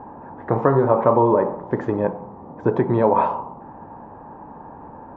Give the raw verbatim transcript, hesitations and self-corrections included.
Confirm you'll have trouble like fixing it, because it took me a while.